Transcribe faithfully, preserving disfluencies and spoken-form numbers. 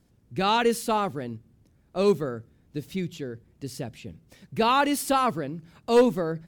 God is sovereign over the future deception. God is sovereign over